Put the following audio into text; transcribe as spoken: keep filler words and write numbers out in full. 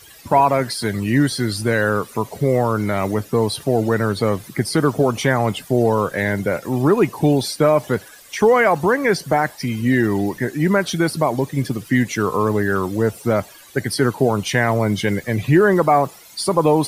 products and uses there for corn uh, with those four winners of Consider Corn Challenge four, and uh, really cool stuff. Uh, Troy, I'll bring this back to you. You mentioned this about looking to the future earlier with uh, the Consider Corn Challenge and, and hearing about some of those